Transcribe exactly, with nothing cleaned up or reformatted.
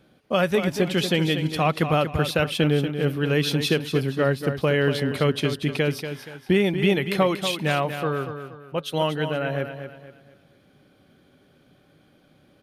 Well, I think well, it's I think interesting, it's interesting that you talk, that you talk about, about perception, perception in, of relationships with regards to players and coaches, because, because being being a coach, coach now for much longer than I have